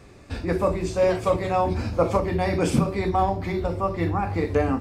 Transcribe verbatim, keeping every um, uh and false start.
You fucking stay at fucking home. The fucking neighbors fucking moan. Keep the fucking racket down.